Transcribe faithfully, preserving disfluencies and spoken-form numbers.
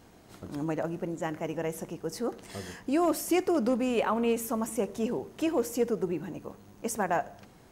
मैले अघि पनि जानकारी गराइसकेको छु। यो सेतो दुबी आउने समस्या के हो के हो सेतो दुबी भनेको यसबाट